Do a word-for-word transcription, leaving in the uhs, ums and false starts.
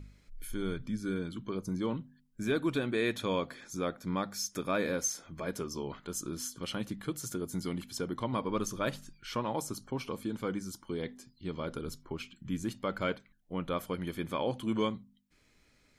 für diese super Rezension. Sehr guter N B A-Talk, sagt Max drei S. Weiter so. Das ist wahrscheinlich die kürzeste Rezension, die ich bisher bekommen habe, aber das reicht schon aus. Das pusht auf jeden Fall dieses Projekt hier weiter. Das pusht die Sichtbarkeit und da freue ich mich auf jeden Fall auch drüber.